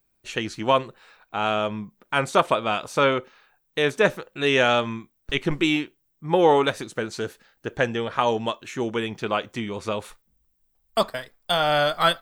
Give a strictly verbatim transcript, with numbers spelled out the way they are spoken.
shapes you want, um, and stuff like that. So it's definitely um, it can be more or less expensive depending on how much you're willing to like do yourself. Okay, uh, I